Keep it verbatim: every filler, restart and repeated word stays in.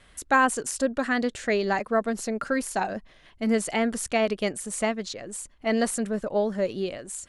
Sparset stood behind a tree like Robinson Crusoe in his ambuscade against the savages, and listened with all her ears.